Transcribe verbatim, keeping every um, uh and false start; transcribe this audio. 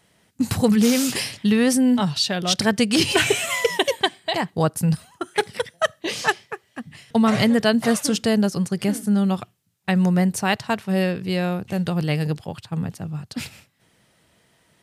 Problem lösen. Ach, Sherlock. Strategie. Ja, Watson. Um am Ende dann festzustellen, dass unsere Gäste nur noch einen Moment Zeit hat, weil wir dann doch länger gebraucht haben als erwartet.